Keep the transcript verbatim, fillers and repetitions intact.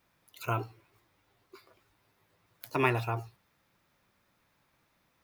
ครับ ทำไมล่ะครับ?